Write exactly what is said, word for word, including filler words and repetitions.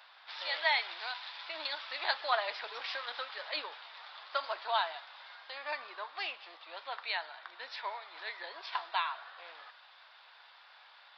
现在你说冰冰随便过来个小流失们都觉得哎呦这么赚呀，所以说你的位置角色变了，你的球你的人强大了。嗯。